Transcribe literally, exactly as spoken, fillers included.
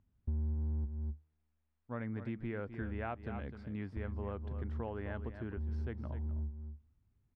running the D P O through the Optimix and use the envelope to control the amplitude of the signal.